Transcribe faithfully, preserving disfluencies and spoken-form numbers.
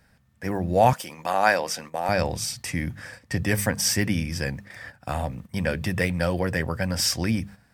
They were walking miles and miles to to different cities, and um, you know, did they know where they were going to sleep?